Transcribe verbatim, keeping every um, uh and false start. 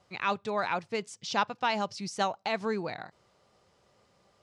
outdoor outfits, Shopify helps you sell everywhere.